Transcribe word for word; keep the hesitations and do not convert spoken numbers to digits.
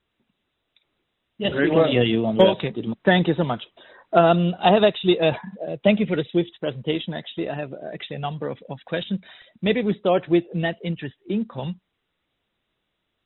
Yes, we can hear you. Okay, thank you so much. Um, I have actually, uh, uh, thank you for the swift presentation. Actually, I have actually a number of, of questions. Maybe we start with net interest income.